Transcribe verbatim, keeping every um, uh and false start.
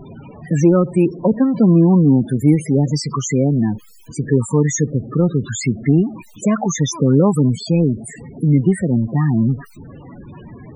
Διότι όταν τον Ιούνιο του δύο χιλιάδες είκοσι ένα κυκλοφόρησε το πρώτο του σι ντι και άκουσε στο Love and Hate in a Different Time,